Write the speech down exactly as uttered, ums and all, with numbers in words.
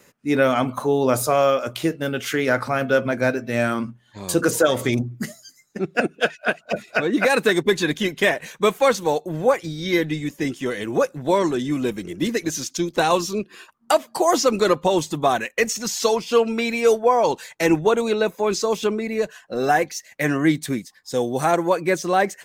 you know, I'm cool. I saw a kitten in a tree. I climbed up and I got it down, oh, took a selfie. Well, you got to take a picture of the cute cat. But first of all, what year do you think you're in? What world are you living in? Do you think this is two thousand? Of course I'm going to post about it. It's the social media world. And what do we live for in social media? Likes and retweets. So how do what gets likes?